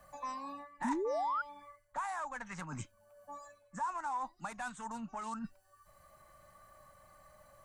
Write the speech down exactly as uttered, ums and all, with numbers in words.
काय अवघड आहे त्याच्यामध्ये? जा म्हणा हो मैदान सोडून पळून.